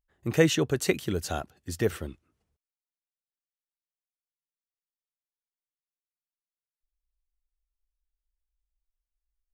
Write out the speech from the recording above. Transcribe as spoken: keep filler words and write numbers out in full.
in case your particular tap is different.